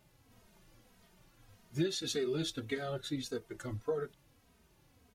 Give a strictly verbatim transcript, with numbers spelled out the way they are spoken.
This is a list of galaxies that become prototypes